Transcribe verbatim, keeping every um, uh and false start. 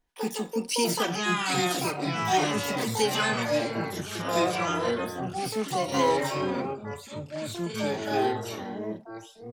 Que ton coup de pied soit bien, que tu pousses tes jambes, que tu pousses tes jambes, que tu pousses tes jambes.